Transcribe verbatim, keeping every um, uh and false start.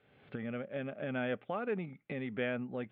And and and I applaud any any band like